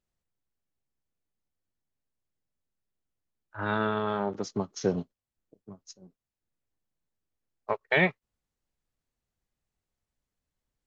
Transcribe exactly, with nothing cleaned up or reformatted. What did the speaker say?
Ah, das macht Sinn. Das macht Sinn. Okay.